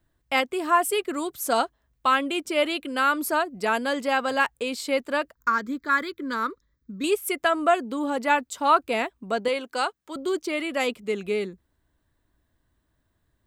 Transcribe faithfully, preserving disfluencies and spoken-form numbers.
ऐतिहासिक रूपसँ पाण्डिचेरीक नामसँ जानल जायवला एहि क्षेत्रक आधिकारिक नाम बीस सितम्बर दू हजार छओ केँ बदलि कऽ पुद्दुचेरी राखि देल गेल।